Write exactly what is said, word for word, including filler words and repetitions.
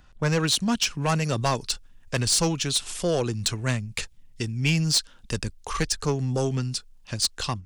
When there is much running about and the soldiers fall into rank, it means that the critical moment has come.